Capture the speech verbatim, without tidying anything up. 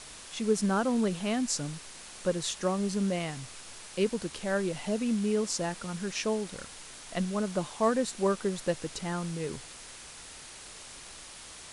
She was not only handsome, but as strong as a man, able to carry a heavy meal sack on her shoulder, and one of the hardest workers that the town knew.